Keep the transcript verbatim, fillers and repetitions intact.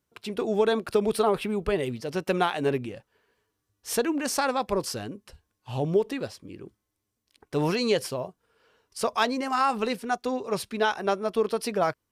tímto úvodem k tomu, co nám chybí úplně nejvíc, a to je temná energie. sedmdesát dva procent hmoty vesmíru tvoří něco, co ani nemá vliv na tu, rozpíná, na, na tu rotaci galaxie.